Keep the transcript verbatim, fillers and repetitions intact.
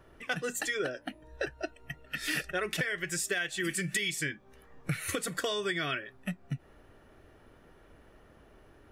Yeah, let's do that. I don't care if it's a statue, it's indecent. Put some clothing on it.